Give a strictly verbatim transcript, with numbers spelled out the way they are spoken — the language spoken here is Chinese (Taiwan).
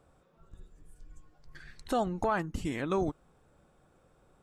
纵贯铁路